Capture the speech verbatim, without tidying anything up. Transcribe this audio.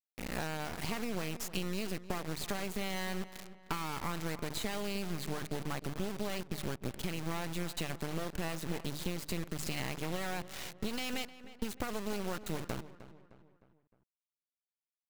uh, heavyweights in music, Barbra Streisand, uh, Andre Bocelli, who's worked with Michael Bublé, who's worked with Kenny Rogers, Jennifer Lopez, Whitney Houston, Christina Aguilera, you name it, he's probably worked with them.